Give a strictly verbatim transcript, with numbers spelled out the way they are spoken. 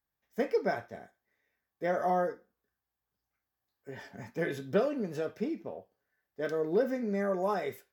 Think about that. There are, there's billions of people that are living their life